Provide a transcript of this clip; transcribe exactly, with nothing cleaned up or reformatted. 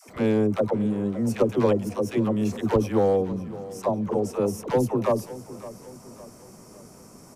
My taką inicjatywę legislacyjną, jeśli chodzi o sam proces konsultacji.